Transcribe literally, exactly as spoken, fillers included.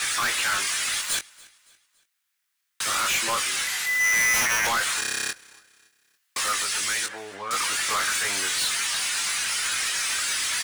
I can. Ash Martin. Wife. The domainable work with black fingers.